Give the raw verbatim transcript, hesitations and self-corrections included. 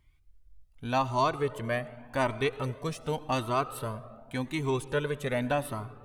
ਲਾਹੌਰ ਵਿਚ ਮੈਂ ਘਰ ਦੇ ਅੰਕੁਸ਼ ਤੋਂ ਆਜ਼ਾਦ ਸਾਂ, ਕਿਉਂਕਿ ਹੋਸਟਲ ਵਿਚ ਰਹਿੰਦਾ ਸਾਂ.